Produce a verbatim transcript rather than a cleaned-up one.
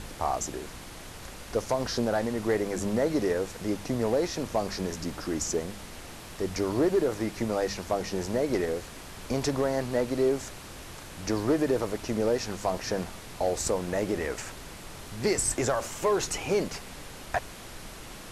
positive. The function that I'm integrating is negative, the accumulation function is decreasing, the derivative of the accumulation function is negative, integrand negative, derivative of accumulation function also negative. This is our first hint